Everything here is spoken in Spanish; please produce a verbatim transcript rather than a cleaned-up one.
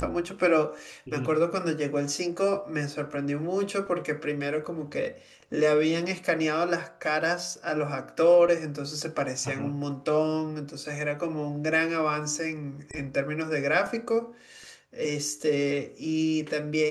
mucho, pero me Ujú. acuerdo cuando llegó el cinco me sorprendió mucho porque primero como que le habían escaneado las caras a los actores, entonces se parecían Ajá. un montón, entonces era como un gran avance en, en términos de gráficos, este, y también